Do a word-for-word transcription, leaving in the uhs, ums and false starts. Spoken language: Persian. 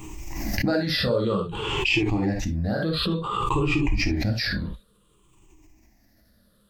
ولی شایان شکایتی نداشت و کارش رو تو شرکت شروع.